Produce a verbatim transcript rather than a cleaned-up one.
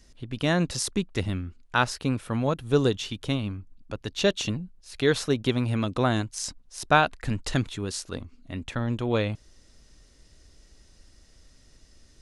He began to speak to him, asking from what village he came, but the Chechen, scarcely giving him a glance, spat contemptuously and turned away.